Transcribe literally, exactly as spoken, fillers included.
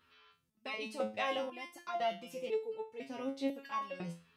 በኢትዮጵያ ለሁለት አዳዲስ የቴሌኮም ኦፕሬተሮች ፍቃድ ለመስጠት